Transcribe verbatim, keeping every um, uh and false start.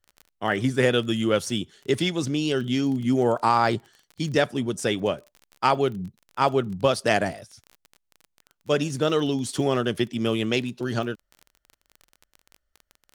All right, he's the head of the U F C. If he was me or you, you or I, he definitely would say what? I would I would bust that ass. But he's going to lose two hundred fifty million dollars, maybe three hundred.